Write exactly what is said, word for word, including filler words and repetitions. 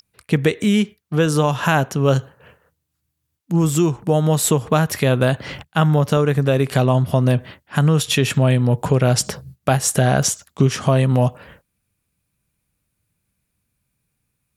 که به این وضاحت و وضوح با ما صحبت کرده، اما طوری که در این کلام خوندیم هنوز چشمای ما کور است، بسته است، گوشهای ما